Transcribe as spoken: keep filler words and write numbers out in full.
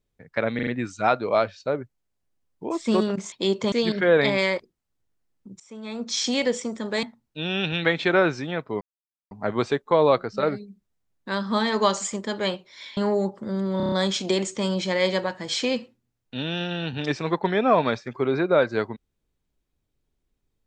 caramelizado, eu acho, sabe? Pô, Sim, totalmente e tem, sim, diferente. é, sim, é em tira, assim, também. Uhum, bem tirazinha, pô. Aí você que coloca, sabe? Hum. Aham, eu gosto assim também. Tem o, um lanche deles tem geleia de abacaxi. Uhum, esse eu nunca comi não, mas tem curiosidade. Já comi.